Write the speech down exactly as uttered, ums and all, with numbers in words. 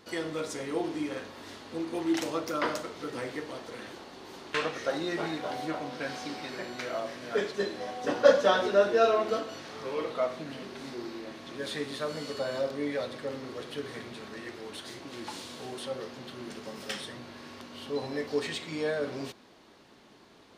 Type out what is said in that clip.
के अंदर सहयोग दिया है, उनको भी बहुत ज़्यादा बधाई के पात्र हैं। थोड़ा बताइए भी वीडियो कॉन्फ्रेंसिंग के जरिए आपने और काफ़ी जैसे जी साहब ने बताया भी आजकल वर्चुअल हेयरिंग चल रही है कोर्स की, वो सब थ्रू वीडियो कॉन्फ्रेंसिंग। सो हमने कोशिश की है रूम